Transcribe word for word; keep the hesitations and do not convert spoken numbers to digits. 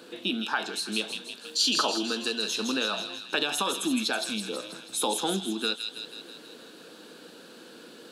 硬派九十秒，细口无门针的全部内容，大家稍微注意一下自己的手冲壶的